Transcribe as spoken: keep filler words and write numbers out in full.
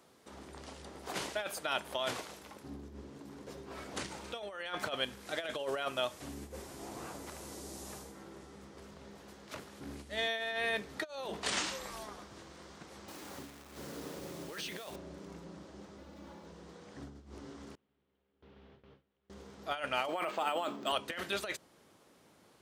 That's not fun. Don't worry, I'm coming. I gotta go around though. And go! Where'd she go? I don't know. I want to find. I want. Oh damn it! There's like